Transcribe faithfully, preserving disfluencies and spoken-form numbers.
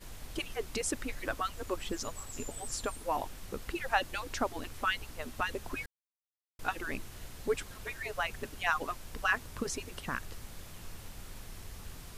Kitty had disappeared among the bushes along the old stone wall, but Peter had no trouble in finding him by the queer uttering, which were very like the meow of Black Pussy the cat.